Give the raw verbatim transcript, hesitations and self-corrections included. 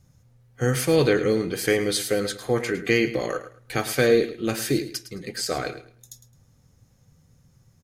Her father owned the famous French Quarter gay bar, Café Lafite in Exile.